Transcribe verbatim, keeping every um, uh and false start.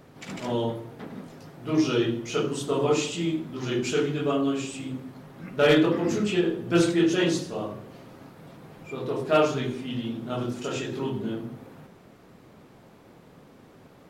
o dużej przepustowości, dużej przewidywalności. Daje to poczucie bezpieczeństwa, że to w każdej chwili, nawet w czasie trudnym,